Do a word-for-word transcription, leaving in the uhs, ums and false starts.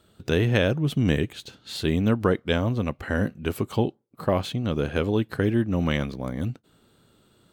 that they had was mixed, seeing their breakdowns and apparent difficult crossing of the heavily cratered no man's land.